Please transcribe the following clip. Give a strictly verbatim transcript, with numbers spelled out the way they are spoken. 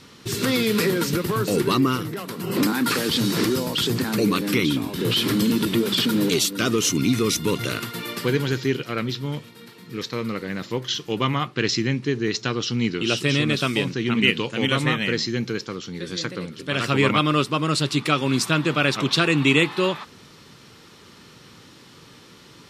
Theme is diversity. Obama o McCain. Estados Unidos vota. Podemos decir ahora mismo, lo está dando la cadena Fox, Obama, presidente de Estados Unidos. Y la C N N también. Y un también, minuto. también Obama, presidente de Estados Unidos, presidente exactamente. Espera, Barack Javier, vámonos, vámonos a Chicago un instante para escuchar en directo